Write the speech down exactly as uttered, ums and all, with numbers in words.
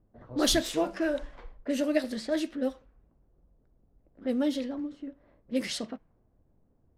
Moi, chaque fois que, que je regarde ça, je pleure. Vraiment, j'ai les larmes aux yeux. Bien que je ne sois pas.